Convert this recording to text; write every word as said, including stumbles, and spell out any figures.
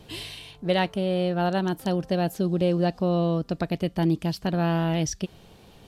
Berak badara matza urte batzu gure udako topaketetan ikastarba eski.